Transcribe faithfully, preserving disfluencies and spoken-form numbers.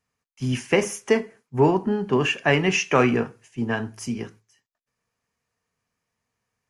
Die Feste wurden durch eine Steuer finanziert.